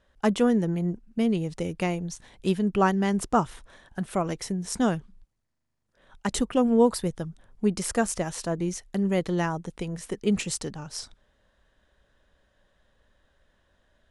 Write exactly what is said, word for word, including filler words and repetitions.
I joined them in many of their games, even Blind Man's Buff and Frolics in the Snow. I took long walks with them, we discussed our studies and read aloud the things that interested us.